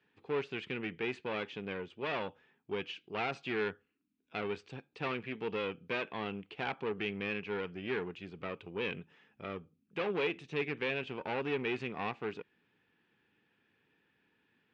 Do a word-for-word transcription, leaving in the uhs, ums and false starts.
Of course, there's going to be baseball action there as well, which last year I was t- telling people to bet on Kapler being manager of the year, which he's about to win. Uh, don't wait to take advantage of all the amazing offers.